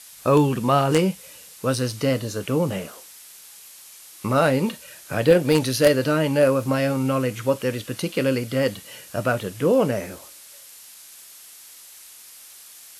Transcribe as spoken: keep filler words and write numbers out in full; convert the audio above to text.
Old Marley was as dead as a doornail. Mind, I don't mean to say that I know of my own knowledge what there is particularly dead about a doornail.